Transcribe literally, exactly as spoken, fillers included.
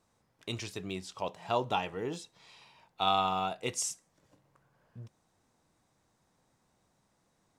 interested me. It's called Helldivers. Uh, it's